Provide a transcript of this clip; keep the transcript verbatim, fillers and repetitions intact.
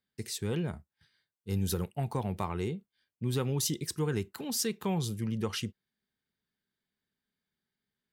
sexuelle, et nous allons encore en parler. Nous avons aussi exploré les conséquences du leadership